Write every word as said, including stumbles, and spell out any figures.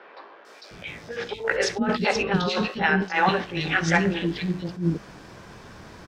It's worth getting out, and I honestly recommend it.